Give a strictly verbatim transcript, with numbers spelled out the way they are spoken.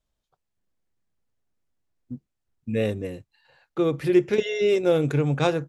네네. 그 필리핀은 그러면 가족